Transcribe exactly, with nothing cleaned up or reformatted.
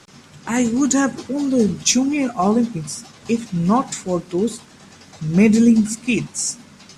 I would have won the Junior Olympics if not for those meddling skids.